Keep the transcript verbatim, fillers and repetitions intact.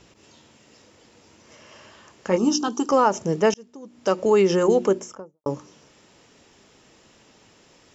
Конечно, ты классный, даже тут такой же опыт сказал.